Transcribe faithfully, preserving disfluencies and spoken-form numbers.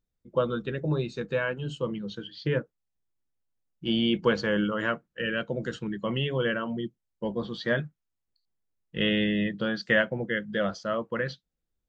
Y cuando él tiene como diecisiete años, su amigo se suicida. Y pues él lo deja- era como que su único amigo, él era muy poco social, eh, entonces queda como que devastado por eso.